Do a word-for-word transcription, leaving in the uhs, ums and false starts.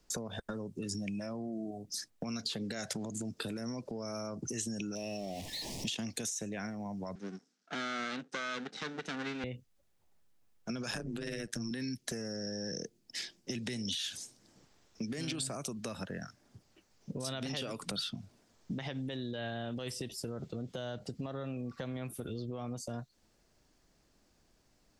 سوي حلو بإذن الله و... وأنا تشجعت برضه من كلامك، وبإذن الله مش هنكسل يعني مع بعضنا. آه، أنت بتحب تمرين إيه؟ أنا بحب تمرين البنج البنج وساعات الظهر يعني، وأنا بحب أكتر شو بحب البايسبس برضه. أنت بتتمرن كم يوم في الأسبوع مثلا؟